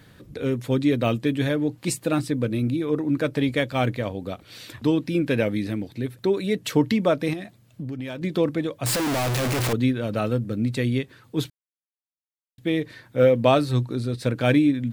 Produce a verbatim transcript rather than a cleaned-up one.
फौजी अदालतें जो है वो किस तरह से बनेंगी और उनका तरीक़ाकार क्या होगा। दो तीन तजावीज़ हैं मुख्तलिफ। तो ये छोटी बातें हैं, बुनियादी तौर पे जो असल बात है कि फौजी अदालत बननी चाहिए, उस पे बाज़ सरकारी